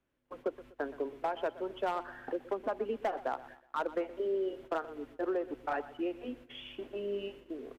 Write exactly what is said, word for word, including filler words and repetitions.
cum să se întâmpla și atunci responsabilitatea ar veni la Ministerul Educației și